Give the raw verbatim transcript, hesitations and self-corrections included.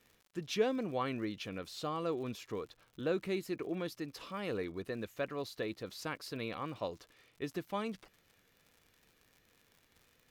The German wine region of Saale-Unstrut, located almost entirely within the federal state of Saxony-Anhalt, is defined